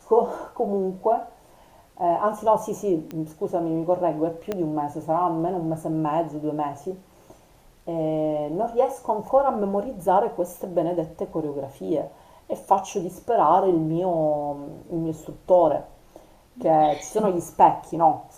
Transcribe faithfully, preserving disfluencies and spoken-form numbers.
Co- comunque, eh, anzi no, sì, sì, scusami, mi correggo, è più di un mese, sarà almeno un mese e mezzo, due mesi. Eh, non riesco ancora a memorizzare queste benedette coreografie e faccio disperare il mio, il mio istruttore, che ci sono gli specchi, no?